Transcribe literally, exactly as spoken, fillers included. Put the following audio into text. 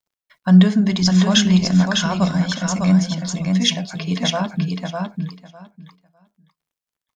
Wann dürfen wir diese Vorschläge im Agrarbereich als Ergänzung zu dem Fischpaket erwarten?